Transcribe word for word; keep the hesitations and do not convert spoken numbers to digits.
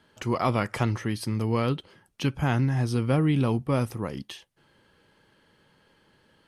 to other countries in the world, Japan has a very low birth rate.